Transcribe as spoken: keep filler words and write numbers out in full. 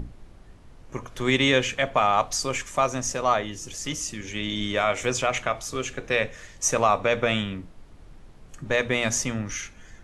Porque tu irias, epá, há pessoas que fazem, sei lá, exercícios e às vezes acho que há pessoas que até, sei lá, bebem, bebem assim uns